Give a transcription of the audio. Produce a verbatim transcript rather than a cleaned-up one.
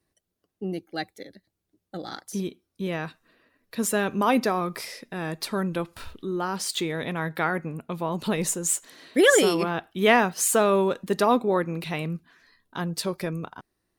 neglected a lot. Y- yeah. Because uh, my dog uh, turned up last year in our garden, of all places. Really? So, uh, yeah. So the dog warden came and took him.